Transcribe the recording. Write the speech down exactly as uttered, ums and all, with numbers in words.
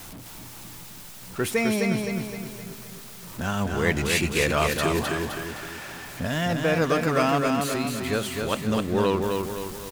Christine. Christine. Now, now, where did where she did get she off get to? Off to? I'd better look around and see just what in the world. world